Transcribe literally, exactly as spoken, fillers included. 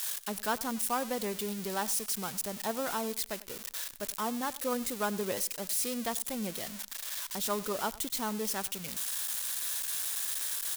I've got on far better during the last six months than ever I expected, but I'm not going to run the risk of seeing that thing again. I shall go up to town this afternoon.